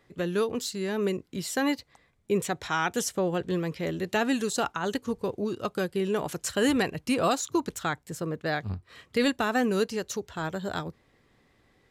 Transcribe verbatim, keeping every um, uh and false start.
hvad loven siger, men i sådan et inter partes forhold, vil man kalde det, der vil du så aldrig kunne gå ud og gøre gældende over for tredje mand, at de også skulle betragte det som et værk. Mm. Det vil bare være noget, de her to parter havde aftalt.